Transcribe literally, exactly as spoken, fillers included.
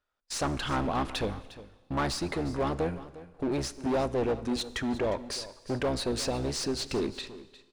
Some time after, my second brother, who is the other of these two dogs, would also sell his estate.